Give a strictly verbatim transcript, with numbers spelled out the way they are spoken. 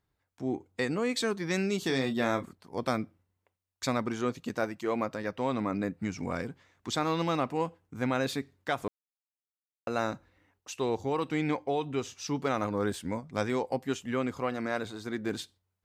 που ενώ ήξερα ότι δεν είχε για όταν ξαναμπριζώθηκε τα δικαιώματα για το όνομα NetNewsWire, που σαν όνομα να πω δεν μ' αρέσει καθόλου, αλλά στο χώρο του είναι όντως σούπερ αναγνωρίσιμο, δηλαδή όποιος λιώνει χρόνια με αρ ες ες readers